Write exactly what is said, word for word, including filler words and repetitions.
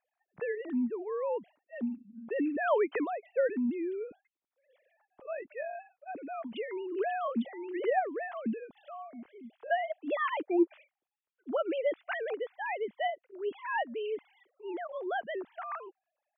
they're in the world, and then now we can like start a new, like, uh, I don't know, Journey round, yeah, round of songs. But, yeah, I think what made us finally decide is that we had these, you know, eleven song